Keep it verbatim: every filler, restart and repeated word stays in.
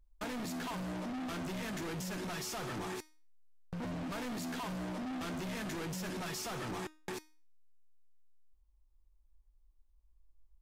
My name is Copper. I'm the android sent by Cyberlife. My name is Copper. I'm the android sent by Cyberlife.